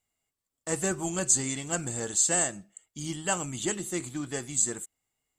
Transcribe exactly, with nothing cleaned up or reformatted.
Adabu azzayri amhersan yella mgal tagduda d yizerfan.